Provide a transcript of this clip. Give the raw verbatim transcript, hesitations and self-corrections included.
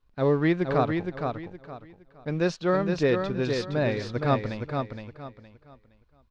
I will read the codicle. And this Durham did to the dismay of the company.